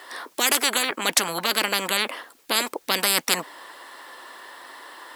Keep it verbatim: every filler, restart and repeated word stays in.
படகுகள் மற்றும் உபகரணங்கள் பம்ப் பந்தயத்தின்